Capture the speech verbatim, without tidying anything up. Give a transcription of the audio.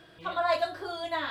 ทำอะไรกลางคืนอ่ะ